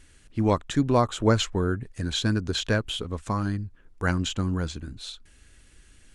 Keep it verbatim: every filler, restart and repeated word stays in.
He walked two blocks westward and ascended the steps of a fine brownstone residence.